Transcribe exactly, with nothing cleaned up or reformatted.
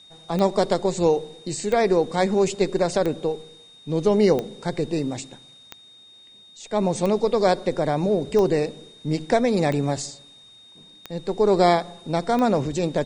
あの方こそイスラエルを解放してくださると望みをかけていました。しかもそのことがあってからもう今日でみっかめになります。ところが仲間の婦人た